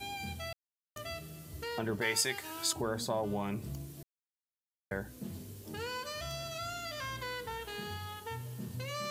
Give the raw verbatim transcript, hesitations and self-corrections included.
Under basic, square saw one. There.